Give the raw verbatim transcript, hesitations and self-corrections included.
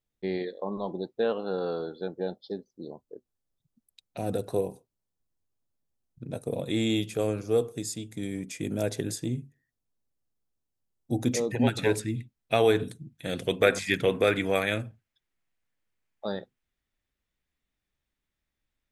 Et en Angleterre, euh, j'aime bien Chelsea, en fait. Ah, d'accord. D'accord. Et tu as un joueur précis que tu aimais à Chelsea ou que tu Euh, aimes à Drogba, Chelsea? Ah ouais, il y a un Drogba, Didier Drogba, l'Ivoirien. ouais.